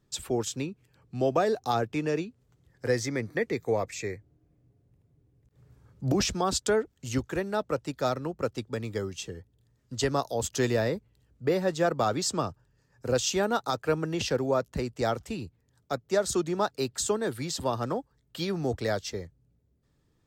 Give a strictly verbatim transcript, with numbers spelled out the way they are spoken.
ફોર્સની mobile artillery રેજિમેન્ટને ટેકો આપશે. બુશમાસ્ટર યુક્રેનના પ્રતિકારનું પ્રતીક બની ગયું છે, જેમાં ઓસ્ટ્રેલિયાએ બે હજાર બાવીસમાં રશિયાના આક્રમણની શરૂઆત થઈ ત્યારથી અત્યાર સુધીમાં એકસો ને વીસ વાહનો કીવ મોકલ્યા છે.